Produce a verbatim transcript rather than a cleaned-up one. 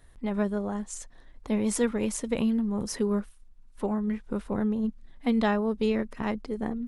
Nevertheless, there is a race of animals who were formed before me, and I will be your guide to them.